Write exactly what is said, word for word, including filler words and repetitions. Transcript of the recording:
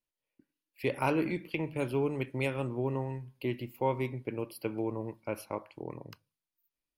Für alle übrigen Personen mit mehreren Wohnungen gilt die vorwiegend benutzte Wohnung als Hauptwohnung.